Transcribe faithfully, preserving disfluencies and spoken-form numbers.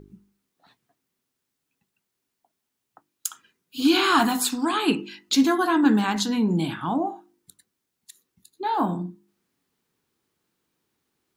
Yeah, that's right. Do you know what I'm imagining now? No.